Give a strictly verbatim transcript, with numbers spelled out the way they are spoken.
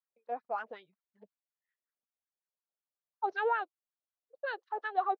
应该发生一次。我真的，真的他真的会